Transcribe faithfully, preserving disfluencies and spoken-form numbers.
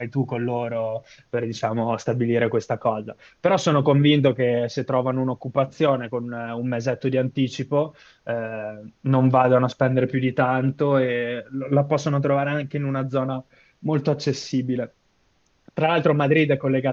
tu con loro per, diciamo, stabilire questa cosa. Però sono convinto che se trovano un'occupazione con eh, un mesetto di anticipo, eh, non vadano a spendere più di tanto e lo- la possono trovare anche in una zona molto accessibile. Tra l'altro Madrid è collegata